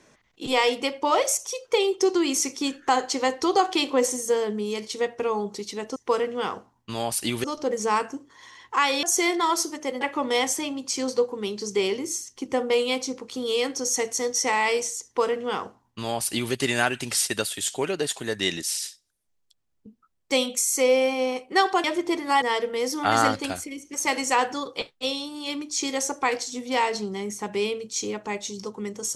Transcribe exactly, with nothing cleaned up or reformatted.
E aí, depois que tem tudo isso, que tá, tiver tudo ok com esse exame, e ele tiver pronto, e tiver tudo por anual, Nossa, e o. ve- tudo autorizado, aí você, nosso veterinário, começa a emitir os documentos deles, que também é tipo quinhentos, setecentos reais por anual. Nossa, e o veterinário tem que ser da sua escolha ou da escolha deles? Tem que ser. Não, pode ser veterinário mesmo, mas ele Ah, tem que tá. ser especializado em emitir essa parte de viagem, né? Em saber emitir a parte de documentação.